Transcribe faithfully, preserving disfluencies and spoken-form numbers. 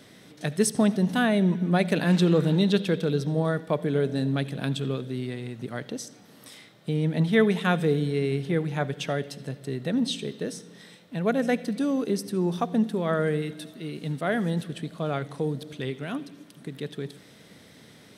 At this point in time, Michelangelo the Ninja Turtle is more popular than Michelangelo the, uh, the artist. Um, and here we have a, uh, here we have a chart that uh, demonstrates this. And what I'd like to do is to hop into our uh, environment, which we call our code playground. You could get to it.